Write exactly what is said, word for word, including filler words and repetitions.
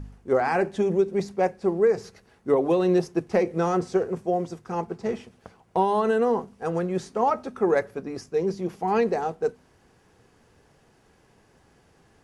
your attitude with respect to risk, your willingness to take non-certain forms of competition, on and on. And when you start to correct for these things, you find out that